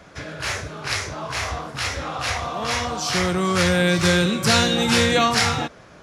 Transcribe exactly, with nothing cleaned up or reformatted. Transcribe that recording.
شروع دلتنگی